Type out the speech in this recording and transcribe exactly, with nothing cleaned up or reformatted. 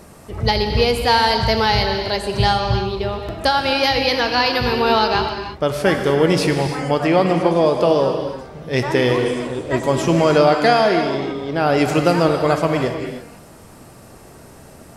La limpieza, el tema del reciclado divino. Toda mi vida viviendo acá y no me muevo acá. Perfecto, buenísimo. Motivando un poco todo este, el, el consumo de lo de acá y, y nada, disfrutando con la familia.